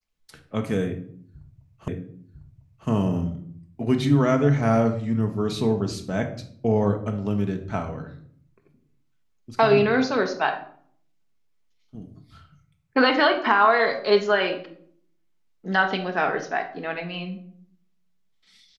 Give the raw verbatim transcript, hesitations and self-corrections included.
Okay. Um, would you rather have universal respect or unlimited power? It's Oh, kind of universal respect. Because I feel like power is like nothing without respect. You know what I mean?